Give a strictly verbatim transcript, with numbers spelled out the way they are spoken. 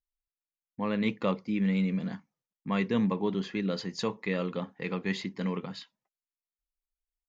Ma olen ikka aktiivne inimene. Ma ei tõmba kodus villaseid sokke jalga ega kössita nurgas.